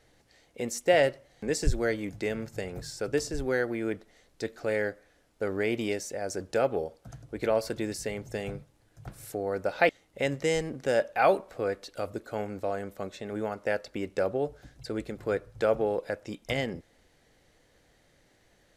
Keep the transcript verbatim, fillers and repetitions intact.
Instead, this is where you dim things. So this is where we would declare the radius as a double. We could also do the same thing for the height. And then the output of the cone volume function, we want that to be a double, so we can put double at the end.